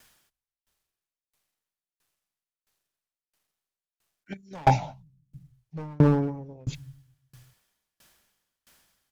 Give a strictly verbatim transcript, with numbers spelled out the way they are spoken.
No, no, no, no, no.